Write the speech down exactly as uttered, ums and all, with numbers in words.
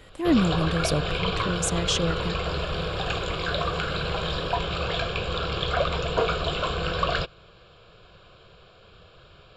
There are no windows open, Teresa assured him.